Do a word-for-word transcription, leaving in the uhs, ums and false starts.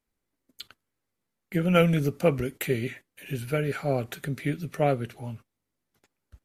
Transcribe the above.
Given only the public key, it is very hard to compute the private one.